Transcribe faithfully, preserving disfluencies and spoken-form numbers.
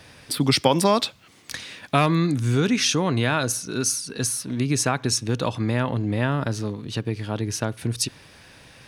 zu gesponsert? Ähm, würde ich schon, ja. Es ist, es, wie gesagt, es wird auch mehr und mehr. Also ich habe ja gerade gesagt, fünfzig